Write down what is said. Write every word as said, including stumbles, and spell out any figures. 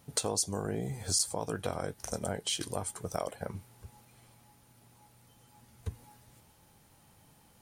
tells Marie his father died the night she left without him.